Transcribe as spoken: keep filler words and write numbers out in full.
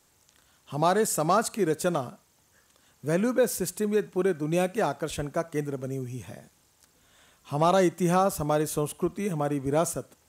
हमारे समाज की रचना वैल्यू बेस्ड सिस्टम ये पूरे दुनिया के आकर्षण का केंद्र बनी हुई है। हमारा इतिहास, हमारी संस्कृति, हमारी विरासत